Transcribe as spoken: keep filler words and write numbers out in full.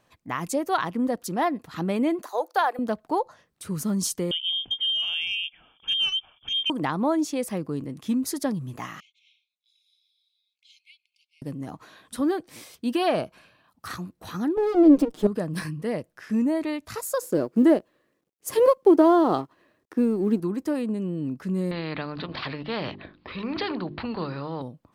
낮에도 아름답지만 밤에는 더욱더 아름답고 조선시대 남원시에 살고 있는 김수정입니다. 되겠네요. 저는 이게 강, 광안로에 있는지 기억이 안 나는데 그네를 탔었어요. 근데 생각보다 그 우리 놀이터에 있는 그네랑은 좀 다르게 굉장히 높은 거예요.